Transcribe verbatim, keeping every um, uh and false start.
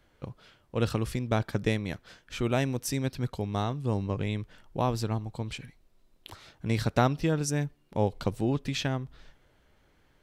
או לחלופין באקדמיה, שאולי מוצאים את מקומם ואומרים, וואו, זה לא המקום שלי. אני חתמתי על זה, או קבעו אותי שם,